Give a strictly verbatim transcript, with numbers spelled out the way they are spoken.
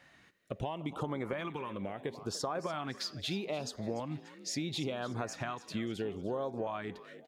Upon becoming available on the market, the Sibionics G S one C G M has helped users worldwide